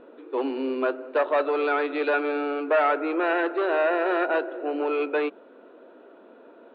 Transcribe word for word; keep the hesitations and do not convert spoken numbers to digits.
ثم اتخذوا العجل من بعد ما جاءتهم البينة